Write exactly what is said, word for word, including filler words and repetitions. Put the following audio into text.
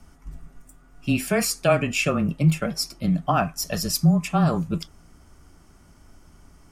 He first started showing interest in arts as a small child with